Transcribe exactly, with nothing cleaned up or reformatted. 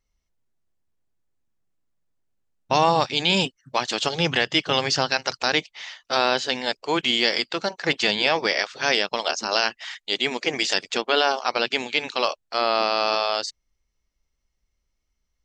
Oh, ini wah cocok nih berarti kalau misalkan tertarik, eh seingatku dia itu kan kerjanya W F H ya kalau nggak salah. Jadi mungkin bisa dicoba lah, apalagi mungkin kalau eh